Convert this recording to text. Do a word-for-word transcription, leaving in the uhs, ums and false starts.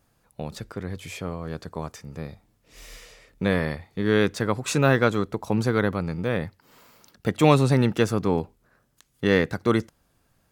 어, 체크를 해주셔야 될 것 같은데, 네, 이게 제가 혹시나 해가지고 또 검색을 해봤는데 백종원 선생님께서도 예 닭도리